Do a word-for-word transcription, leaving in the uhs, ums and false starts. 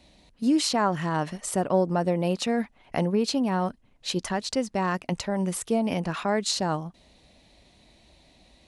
"You shall have," said Old Mother Nature, and reaching out, she touched his back and turned the skin into hard shell.